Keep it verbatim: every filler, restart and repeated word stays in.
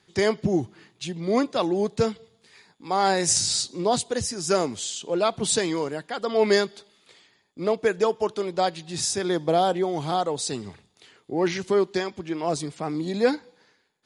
tempo de muita luta, mas nós precisamos olhar para o Senhor e a cada momento não perder a oportunidade de celebrar e honrar ao Senhor. Hoje foi o tempo de nós em família